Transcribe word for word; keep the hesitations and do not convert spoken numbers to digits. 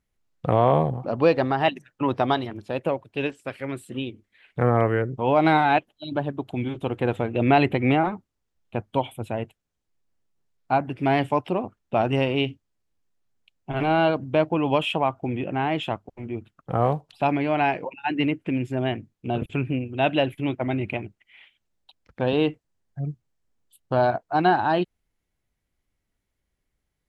اه. ابويا جمعها لي في ألفين وثمانية، من ساعتها وكنت لسه خمس سنين. يا نهار ابيض. هو انا عارف إن انا بحب الكمبيوتر كده، فجمع لي تجميعه كانت تحفه ساعتها. قعدت معايا فتره بعدها ايه، انا باكل وبشرب على الكمبيوتر، انا عايش على الكمبيوتر. اه. ساعة ما جه وانا وانا عندي نت من زمان، من ألفين، من قبل ألفين وثمانية كمان. فايه، حلو. فانا عايش